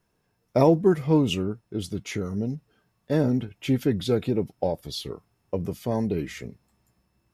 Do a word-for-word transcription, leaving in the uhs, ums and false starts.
Albert Hoser is the chairman and chief executive officer of the foundation.